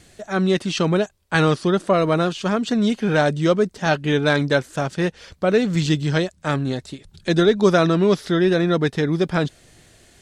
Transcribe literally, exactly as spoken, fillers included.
امنیتی شامل عناصر فرابنفش و همچنین یک ردیاب تغییر رنگ در صفحه برای ویژگی‌های امنیتی. اداره گذرنامه استرالیا در این رابطه روز پنج